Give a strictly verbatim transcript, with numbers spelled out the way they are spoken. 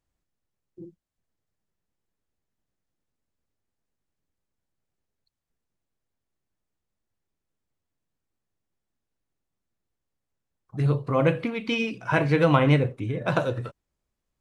देखो, प्रोडक्टिविटी हर जगह मायने रखती है।